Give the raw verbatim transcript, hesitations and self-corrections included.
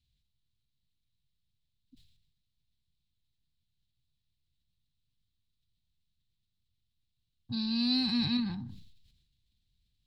Hmm, mm, mm.